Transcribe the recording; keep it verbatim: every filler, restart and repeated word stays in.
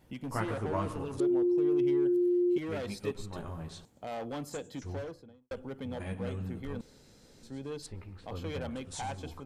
You can Crack see the hole a little bit more clearly here. Here I stitched uh, one set too close and I ended up ripping up right through here. Through this, I'll show you how to make patches for